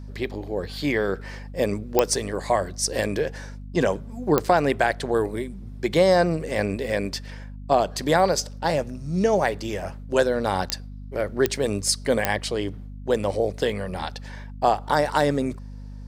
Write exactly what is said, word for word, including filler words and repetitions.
people who are here and what's in your hearts. And, uh, you know, we're finally back to where we began. And, and uh, to be honest, I have no idea whether or not uh, Richmond's going to actually win the whole thing or not. Uh, I, I am in